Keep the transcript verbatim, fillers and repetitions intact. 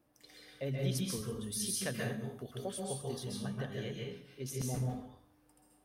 Elle dispose de six canons pour transporter son matériel et ses membres.